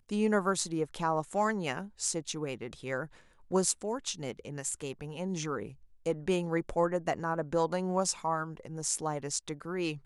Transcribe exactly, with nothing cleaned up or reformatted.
The University of California, situated here, was fortunate in escaping injury, it being reported that not a building was harmed in the slightest degree.